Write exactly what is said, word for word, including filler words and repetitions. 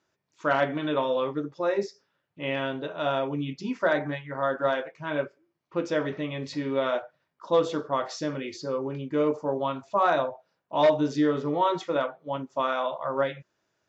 fragmented all over the place. And uh, when you defragment your hard drive, it kind of puts everything into uh, closer proximity. So when you go for one file, all the zeros and ones for that one file are right.